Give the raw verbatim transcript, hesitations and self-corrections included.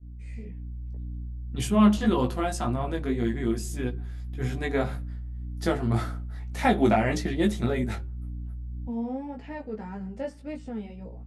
是。你说到这个，我突然想到那个有一个游戏，就是那个叫什么太鼓达人，其实也挺累的。哦，太鼓达人在 Switch 上也有啊。